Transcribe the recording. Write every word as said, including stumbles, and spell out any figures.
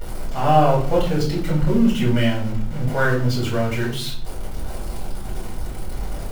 Ah, what has decomposed you, man? Inquired Missus Rogers.